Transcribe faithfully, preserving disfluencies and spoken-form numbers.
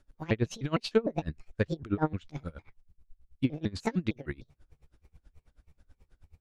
Why does he not show then that he belongs to her, even in some degree?